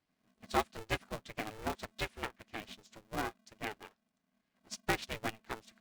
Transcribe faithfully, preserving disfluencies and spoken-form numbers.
It's often difficult to get a lot of different applications to work together, especially when it comes to